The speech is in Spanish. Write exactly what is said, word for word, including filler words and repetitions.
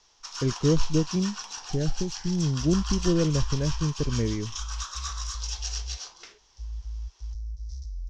El cross-docking se hace sin ningún tipo de almacenaje intermedio.